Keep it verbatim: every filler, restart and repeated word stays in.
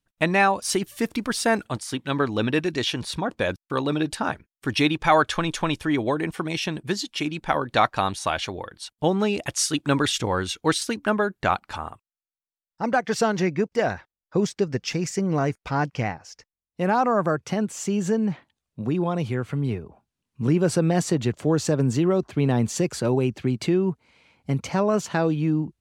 And now, save fifty percent on Sleep Number limited edition smart beds for a limited time. For J D Power twenty twenty-three award information, visit j d power dot com slash awards. Only at Sleep Number stores or sleep number dot com. I'm Doctor Sanjay Gupta, host of the Chasing Life podcast. In honor of our tenth season, we want to hear from you. Leave us a message at four seven zero, three nine six, zero eight three two and tell us how you